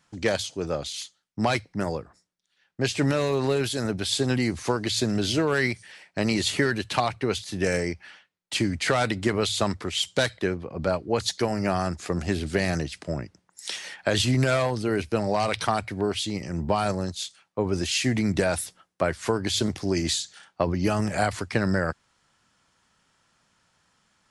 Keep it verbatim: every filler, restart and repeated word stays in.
guest with us, Mike Miller. Mister Miller lives in the vicinity of Ferguson, Missouri, and he is here to talk to us today to try to give us some perspective about what's going on from his vantage point. As you know, there has been a lot of controversy and violence over the shooting death by Ferguson police of a young African-American